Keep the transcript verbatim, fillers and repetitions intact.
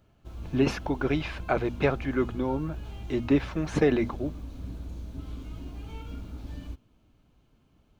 L'escogriffe avait perdu le gnome et défonçait les groupes.